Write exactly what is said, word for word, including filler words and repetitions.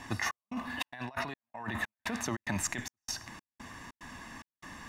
the Tron, and luckily I'm already connected, so we can skip this.